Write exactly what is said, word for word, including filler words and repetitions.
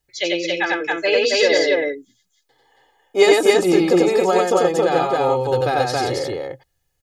changing conversations. Yes, yes, indeed, because we went talking about over the past year.